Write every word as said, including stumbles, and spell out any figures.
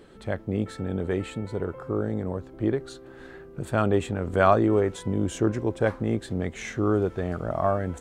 techniques and innovations that are occurring in orthopedics. The Foundation evaluates new surgical techniques and makes sure that they are in